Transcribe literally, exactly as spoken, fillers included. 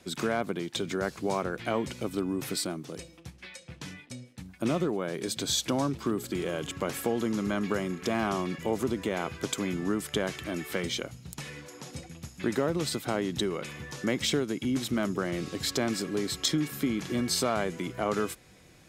is gravity to direct water out of the roof assembly. Another way is to storm-proof the edge by folding the membrane down over the gap between roof deck and fascia. Regardless of how you do it, make sure the eaves membrane extends at least two feet inside the outer